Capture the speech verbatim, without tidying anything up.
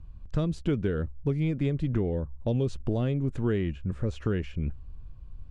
Tom stood there, looking at the empty door, almost blind with rage and frustration.